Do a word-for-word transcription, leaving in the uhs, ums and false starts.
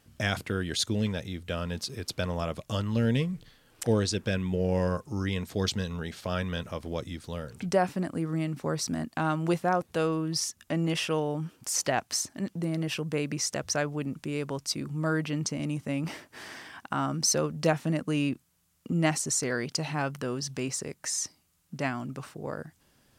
after your schooling that you've done, it's it's been a lot of unlearning, or has it been more reinforcement and refinement of what you've learned? Definitely reinforcement. Um, without those initial steps, the initial baby steps, I wouldn't be able to merge into anything. Um, so definitely necessary to have those basics down before